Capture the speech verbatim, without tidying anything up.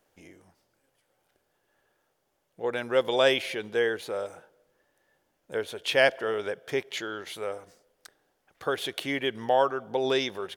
you. Lord, in Revelation, there's a, there's a chapter that pictures uh, persecuted, martyred believers